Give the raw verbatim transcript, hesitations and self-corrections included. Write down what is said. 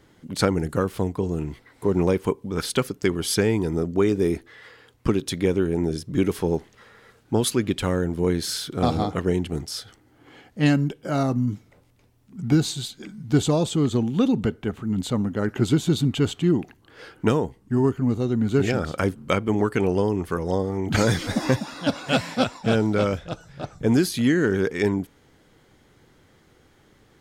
Simon and Garfunkel and Gordon Lightfoot, the stuff that they were saying and the way they put it together in these beautiful, mostly guitar and voice uh, uh-huh. arrangements. And um, this is, this also is a little bit different in some regard, because this isn't just you. No. You're working with other musicians. Yeah, I've, I've been working alone for a long time. and uh, and this year, in